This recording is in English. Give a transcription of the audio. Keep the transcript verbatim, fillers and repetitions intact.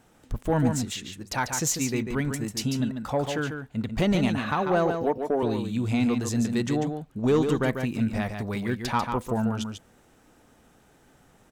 performance issues, the toxicity they bring to the team and the culture, and depending on how well or poorly you handle this individual, will directly impact the way your top performers